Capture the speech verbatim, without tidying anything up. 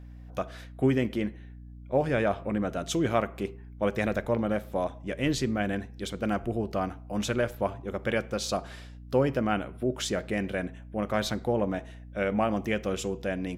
Mutta kuitenkin ohjaaja on nimeltään Tsui Harkki, valittiin häneltä kolme leffaa, ja ensimmäinen, jos me tänään puhutaan, on se leffa, joka periaatteessa toi tämän Wuxia-genren vuonna kahdeksankymmentäkolme maailman tietoisuuteen niin